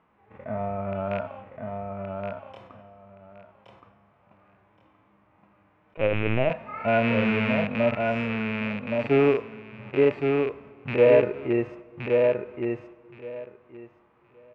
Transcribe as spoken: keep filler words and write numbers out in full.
uh, uh, cabinet and cabinet and next to it there is there is there is